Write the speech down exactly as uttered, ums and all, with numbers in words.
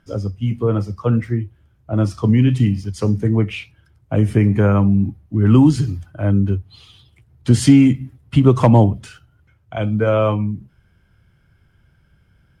as a people and as a country and as communities. It's something which I think um, we're losing. And to see people come out and um,